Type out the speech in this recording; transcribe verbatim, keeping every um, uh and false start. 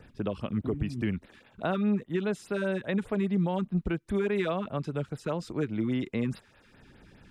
so daar gaan inkopies doen. Um, julle is uh, einde van hierdie maand in Pretoria, ons het nou gesels oor Louis en